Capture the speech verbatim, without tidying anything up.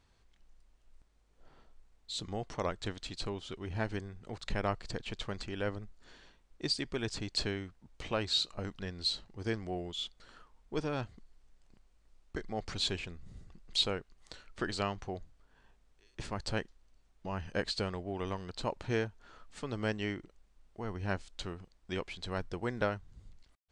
Some more productivity tools that we have in AutoCAD Architecture twenty eleven is the ability to place openings within walls with a bit more precision. So, for example, if I take my external wall along the top here, from the menu where we have to the option to add the window,